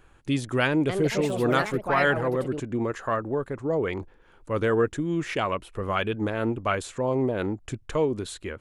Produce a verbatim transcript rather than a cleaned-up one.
These grand officials, officials were not required, however, to do much hard work at rowing, for there were two shallops provided, manned by strong men, to tow the skiff.